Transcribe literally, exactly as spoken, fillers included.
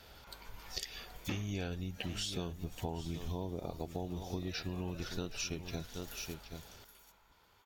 این یعنی دوستان به فامیلها و اقوام خودشون ریختن تو شرکت.